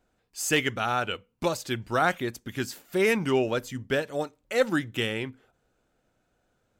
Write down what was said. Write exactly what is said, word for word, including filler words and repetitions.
Say goodbye to busted brackets because FanDuel lets you bet on every game